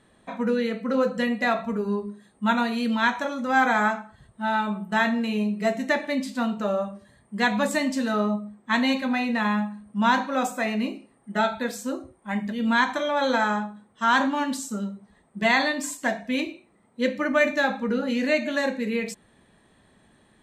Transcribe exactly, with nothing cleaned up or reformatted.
అప్పుడు ఎప్పుడు వద్దంటే అప్పుడు మనం ఈ మాత్రల ద్వారా దాన్ని గతి తప్పించడంతో గర్భసంచిలో అనేకమైన మార్పులు వస్తాయని డాక్టర్స్ అంటారు. ఈ మాత్రల వల్ల హార్మోన్స్ బ్యాలెన్స్ తప్పి ఎప్పుడు పడితే అప్పుడు ఇర్రెగ్యులర్ పీరియడ్స్